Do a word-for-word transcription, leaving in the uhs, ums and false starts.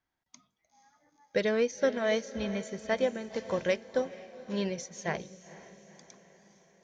Pero eso no es ni necesariamente correcto ni necesario.